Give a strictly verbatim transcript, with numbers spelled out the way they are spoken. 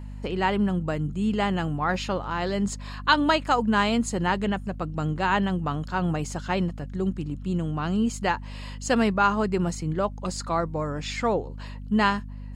sa ilalim ng bandila ng Marshall Islands ang may kaugnayan sa naganap na pagbanggaan ng bangkang may sakay na tatlong Pilipinong mangingisda sa may Bajo de Masinloc o Scarborough Shoal na